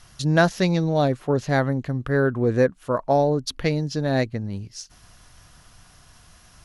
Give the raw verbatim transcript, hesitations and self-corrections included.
There's nothing in life worth having compared with it for all its pains and agonies.